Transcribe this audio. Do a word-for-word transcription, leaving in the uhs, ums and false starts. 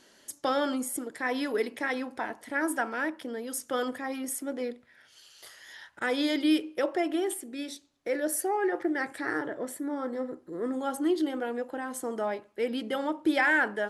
Os panos em cima caiu, ele caiu para trás da máquina e os panos caíram em cima dele. Aí ele, eu peguei esse bicho, ele só olhou pra minha cara, ô Simone, eu, eu não gosto nem de lembrar, meu coração dói. Ele deu uma piada